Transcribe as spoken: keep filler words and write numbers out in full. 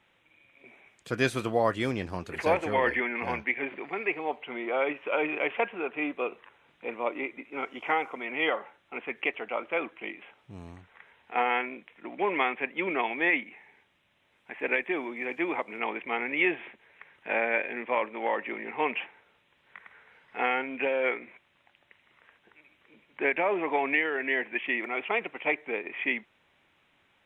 So this was the Ward Union hunt? It was the Ward Union hunt, because when they came up to me, I, I, I said to the people involved, you, you know, you can't come in here. And I said, get your dogs out, please. Mm. And one man said, you know me. I said, I do. I do happen to know this man, and he is uh, involved in the Ward Union hunt. And uh, the dogs were going nearer and nearer to the sheep, and I was trying to protect the sheep